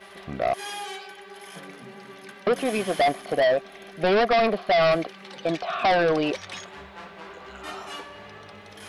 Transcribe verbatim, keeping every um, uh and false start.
No. Go through these events today. They are going to sound entirely